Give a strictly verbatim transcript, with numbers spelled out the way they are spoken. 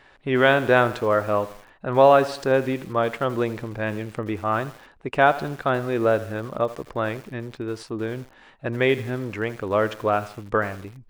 He ran down to our help, and while I steadied my trembling companion from behind, the captain kindly led him up the plank into the saloon, and made him drink a large glass of brandy.